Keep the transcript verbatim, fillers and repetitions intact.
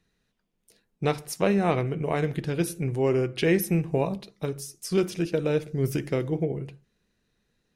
Nach zwei Jahren mit nur einem Gitarristen wurde Jason Hort als zusätzlicher Live-Musiker geholt.